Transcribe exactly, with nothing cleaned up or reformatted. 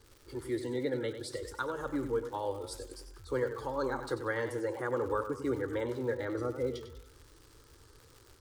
confused and you're going to make mistakes. I want to help you avoid all of those things. So when you're calling out to brands and saying, hey, I want to work with you, and you're managing their Amazon page,